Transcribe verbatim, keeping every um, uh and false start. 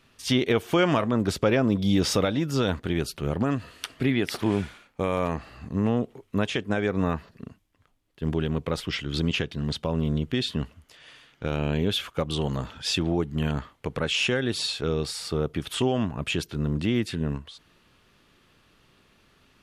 эф эм. Армен Гаспарян и Гия Саралидзе. Приветствую, Армен. Приветствую. А, ну, начать, наверное, тем более мы прослушали в замечательном исполнении песню Иосифа Кобзона. Сегодня попрощались с певцом, общественным деятелем,